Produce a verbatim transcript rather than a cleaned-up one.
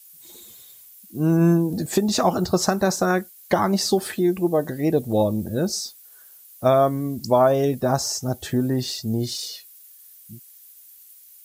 Finde ich auch interessant, dass da gar nicht so viel drüber geredet worden ist, ähm, weil das natürlich nicht